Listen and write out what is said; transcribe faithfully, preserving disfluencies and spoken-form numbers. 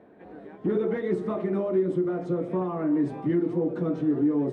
You're the biggest fucking audience we've had so far in this beautiful country of yours.